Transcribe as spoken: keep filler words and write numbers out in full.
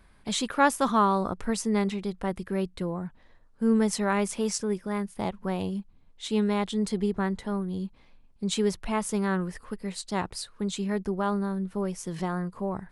As she crossed the hall, a person entered it by the great door, whom, as her eyes hastily glanced that way, she imagined to be Montoni, and she was passing on with quicker steps when she heard the well-known voice of Valancourt.